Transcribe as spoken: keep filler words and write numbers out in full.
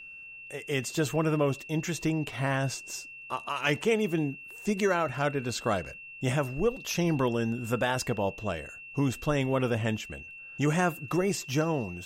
It's just one of the most interesting casts. I, I can't even figure out how to describe it. You have Wilt Chamberlain, the basketball player, who's playing one of the henchmen. You have Grace Jones,